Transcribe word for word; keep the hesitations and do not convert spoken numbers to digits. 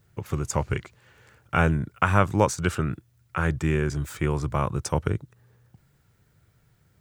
for the topic. And I have lots of different ideas and feels about the topic.